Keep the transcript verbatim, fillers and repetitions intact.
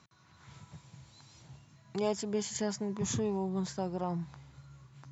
я тебе сейчас напишу его в инстаграм